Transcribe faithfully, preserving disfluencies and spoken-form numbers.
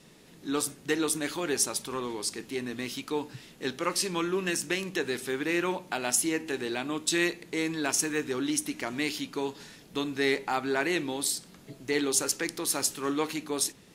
los, de los mejores astrólogos que tiene México, el próximo lunes veinte de febrero a las siete de la noche en la sede de Holística México, donde hablaremos de los aspectos astrológicos